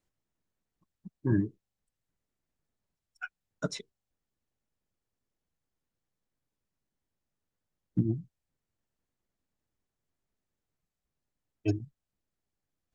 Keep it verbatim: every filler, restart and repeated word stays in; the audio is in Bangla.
হুম। আচ্ছা। হুম। হুম।